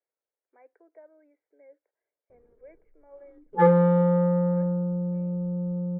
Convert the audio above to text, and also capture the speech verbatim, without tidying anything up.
Michael W. Smith and Rich Mullins.